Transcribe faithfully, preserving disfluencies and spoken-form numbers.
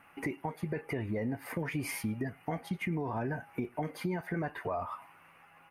Antibactérienne, fongicide, antitumorale et anti-inflammatoire.